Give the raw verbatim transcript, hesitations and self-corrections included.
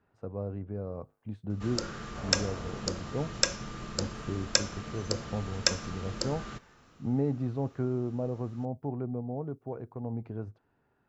ça va arriver à plus de deux milliards d'habitants. Donc c'est quelque chose à prendre en considération. Mais disons que malheureusement, pour le moment, le poids économique reste